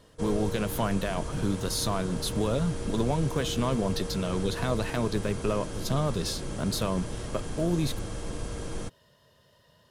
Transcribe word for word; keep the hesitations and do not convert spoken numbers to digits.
We're all going to find out who the Silents were. Well, the one question I wanted to know was how the hell did they blow up the TARDIS and so on. But all these